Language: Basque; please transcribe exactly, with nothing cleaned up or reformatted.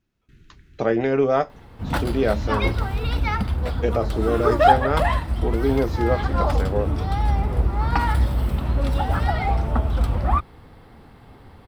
Trainerua zuria zen, eta zure izena urdinez idatzita zegoen.